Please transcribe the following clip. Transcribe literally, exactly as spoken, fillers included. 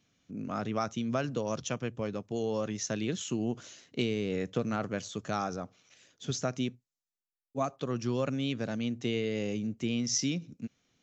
arrivati in Val d'Orcia per poi dopo risalire su e tornare verso casa. Sono stati quattro giorni veramente intensi,